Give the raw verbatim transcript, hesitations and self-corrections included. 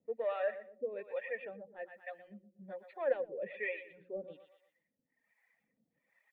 如果作为博士生的话，能能做到博士，已经说明